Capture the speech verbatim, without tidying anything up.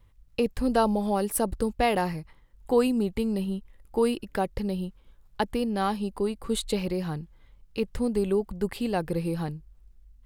ਇੱਥੋਂ ਦਾ ਮਾਹੌਲ ਸਭ ਤੋਂ ਭੈੜਾ ਹੈ। ਕੋਈ ਮੀਟਿੰਗ ਨਹੀਂ, ਕੋਈ ਇਕੱਠ ਨਹੀਂ ਅਤੇ ਨਾ ਹੀ ਕੋਈ ਖੁਸ਼ ਚਿਹਰੇ ਹਨ। ਇੱਥੋਂ ਦੇ ਲੋਕ ਦੁਖੀ ਲੱਗ ਰਹੇ ਹਨ।